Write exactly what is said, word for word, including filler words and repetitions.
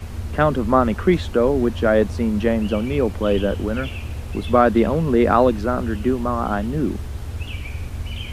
Count of Monte Cristo, which I had seen James O'Neill play that winter, was by the only Alexandre Dumas I knew.